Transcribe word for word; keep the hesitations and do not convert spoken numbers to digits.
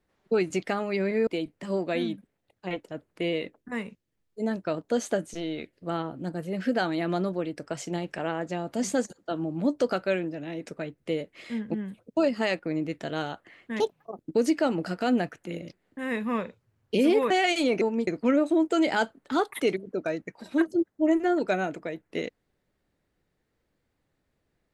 ごい時間を余裕で行った方がいいってうん。書いてあって、はい。で、なんか私たちは、なんか全然普段山登りとかしないから、じゃあうん。私たちだったらもうもっとかかるんじゃないとか言って、もううんうん。すごい早くに出たら、はい。結構ごじかんもかかんなくて、はいはい。すえー、ごい。早いんやけど、見て、これ本当にあ、合ってるとか言って、本当にこれなのかなとか言って、